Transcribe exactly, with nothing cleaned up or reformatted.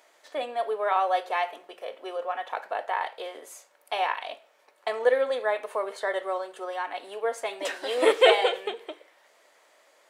thing that we were all like, yeah, I think we could, we would want to talk about that is A I. And literally right before we started rolling, Juliana, you were saying that you've been